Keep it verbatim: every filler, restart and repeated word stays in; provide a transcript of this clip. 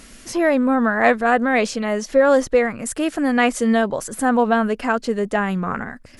Hearing murmur of admiration at his fearless bearing, escaped from the knights and nobles assembled round the couch of the dying monarch.